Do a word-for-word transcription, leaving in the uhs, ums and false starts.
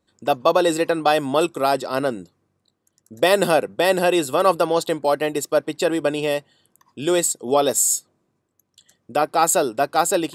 The Bubble is written by Mulk Raj Anand. Ben-Hur, Ben-Hur is one of the most important. इस पर picture भी बनी है, Louis Wallace. The Castle, The Castle